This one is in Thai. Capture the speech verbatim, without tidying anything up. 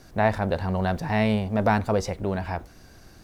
ได้ครับเดี๋ยวทางโรงแรมจะให้แม่บ้านเข้าไปเช็คดูนะครับ